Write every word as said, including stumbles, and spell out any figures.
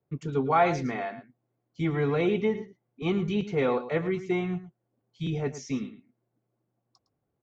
to the wise man, he related in detail everything he had seen.